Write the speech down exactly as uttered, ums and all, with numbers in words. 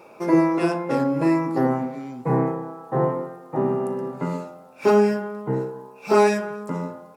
punya enenggung. Hai, hai.